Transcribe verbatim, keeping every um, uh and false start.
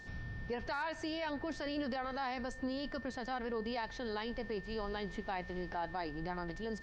गिरफ्तार सीए अंकुश सनी लुधियाना का है वसनीक भ्रष्टाचार विरोधी एक्शन लाइन से भेजी ऑनलाइन शिकायत की कार्रवाई। लुधियाना विजिलेंस